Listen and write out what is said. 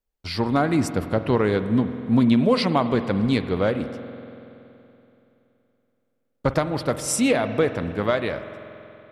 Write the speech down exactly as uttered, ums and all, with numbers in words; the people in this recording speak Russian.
журналистов, которые, ну, мы не можем об этом не говорить. Потому что все об этом говорят.